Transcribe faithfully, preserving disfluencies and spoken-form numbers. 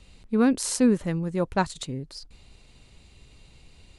You won't soothe him with your platitudes.